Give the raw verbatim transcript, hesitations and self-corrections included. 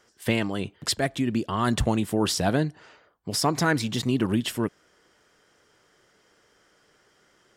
family, expect you to be on twenty-four seven. Well, sometimes you just need to reach for